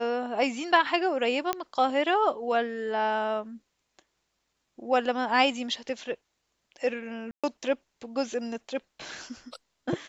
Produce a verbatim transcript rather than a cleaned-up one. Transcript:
عايزين بقى حاجة قريبة من القاهرة ولا ولا ما عادي مش هتفرق؟ الرود تريب جزء من التريب.